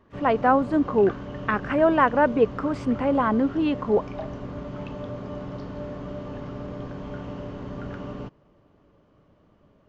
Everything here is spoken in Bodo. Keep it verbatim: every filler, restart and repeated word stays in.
फ्लाइटआव जोंखौ आखायाव लाग्रा बेगखौ सिनथाय लानो होयैखौ